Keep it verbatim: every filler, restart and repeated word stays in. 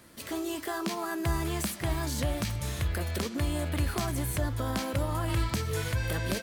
Никому она не скажет, как трудно ей приходится порой.